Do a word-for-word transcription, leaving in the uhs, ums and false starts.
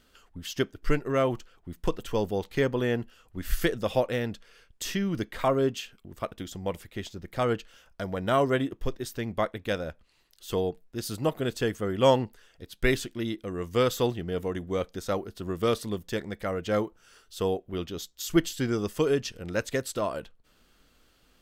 We've stripped the printer out, we've put the twelve volt cable in, we've fitted the hot end to the carriage, we've had to do some modifications to the carriage, and we're now ready to put this thing back together. So this is not going to take very long. It's basically a reversal. You may have already worked this out. It's a reversal of taking the carriage out. So we'll just switch to the other footage and let's get started.